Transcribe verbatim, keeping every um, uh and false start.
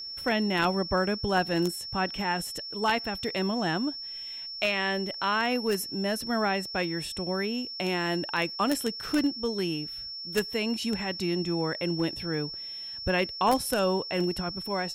friend now, Roberta Blevin's podcast, Life After M L M. And I was mesmerized by your story. And I honestly couldn't believe the things you had to endure and went through. But I also, and we talked before I